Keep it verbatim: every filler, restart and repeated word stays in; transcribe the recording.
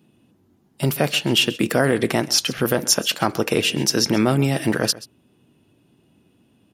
Infections should be guarded against to prevent such complications as pneumonia and respiratory.